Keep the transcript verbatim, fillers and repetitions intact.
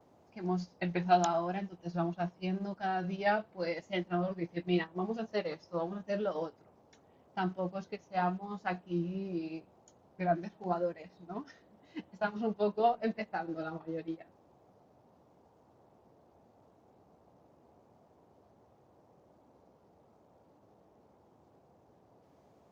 que hemos empezado ahora, entonces vamos haciendo cada día, pues el entrenador dice, mira, vamos a hacer esto, vamos a hacer lo otro. Tampoco es que seamos aquí grandes jugadores, ¿no? Estamos un poco empezando la mayoría.